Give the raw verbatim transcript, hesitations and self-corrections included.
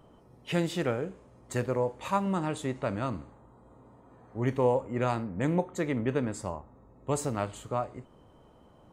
현실을 제대로 파악만 할 수 있다면 우리도 이러한 맹목적인 믿음에서 벗어날 수가 있다.